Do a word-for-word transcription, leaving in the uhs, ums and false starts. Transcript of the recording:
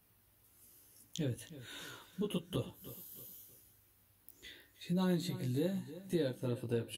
Evet. Bu tuttu. Şimdi aynı şekilde diğer tarafı da yapacağım.